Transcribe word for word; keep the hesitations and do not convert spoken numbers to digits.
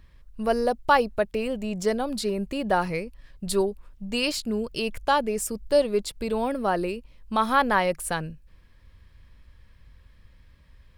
ਵੱਲਭ ਭਾਈ ਪਟੇਲ ਦੀ ਜਨਮ ਜਯੰਤੀ ਦਾ ਹੈ, ਜੋ ਦੇਸ਼ ਨੂੰ ਏਕਤਾ ਦੇ ਸੂਤਰ ਵਿੱਚ ਪਿਰੋਣ ਵਾਲੇ ਮਹਾਨਾਇਕ ਸਨ।